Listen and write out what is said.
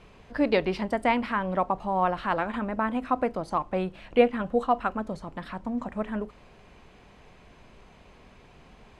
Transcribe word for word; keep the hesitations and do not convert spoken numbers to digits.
คือเดี๋ยวดิฉันจะแจ้งทางรปภ.ละค่ะแล้วก็ทางแม่บ้านให้เข้าไปตรวจสอบไปเรียกทางผู้เข้าพักมาตรวจสอบนะคะต้องขอโทษทางลูก